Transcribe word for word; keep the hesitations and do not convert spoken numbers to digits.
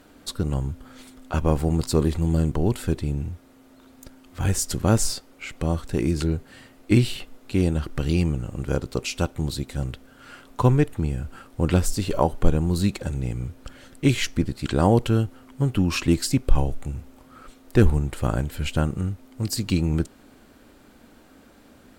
genommen. Aber womit soll ich nun mein Brot verdienen? Weißt du was, sprach der Esel, ich gehe nach Bremen und werde dort Stadtmusikant. Komm mit mir und lass dich auch bei der Musik annehmen. Ich spiele die Laute und du schlägst die Pauken. Der Hund war einverstanden und sie gingen mit